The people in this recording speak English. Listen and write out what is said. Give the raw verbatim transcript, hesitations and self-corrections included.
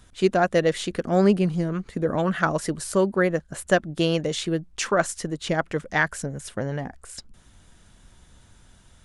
She thought that if she could only get him to their own house, it was so great a step gained that she would trust to the chapter of accidents for the next.